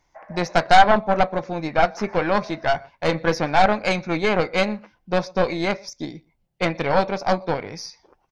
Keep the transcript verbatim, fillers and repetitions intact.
destacaban por la profundidad psicológica e impresionaron e influyeron en Dostoyevsky, entre otros autores.